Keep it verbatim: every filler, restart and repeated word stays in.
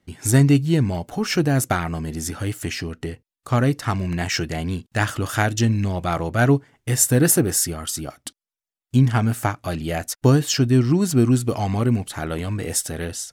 زندگی ما پر شده از برنامه‌ریزی‌های فشرده، کارهای تموم نشدنی، دخل و خرج نابرابر و استرس بسیار زیاد. این همه فعالیت باعث شده روز به روز به آمار مبتلایان به استرس،